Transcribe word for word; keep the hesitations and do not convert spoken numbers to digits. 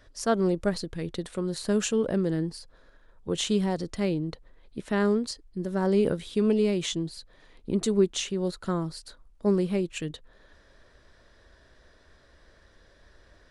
suddenly precipitated from the social eminence which he had attained, he found, in the valley of humiliations into which he was cast, only hatred.